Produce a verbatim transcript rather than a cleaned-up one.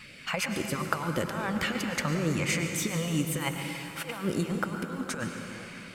还是比较高的。当然，它这个承认也是建立在非常严格标准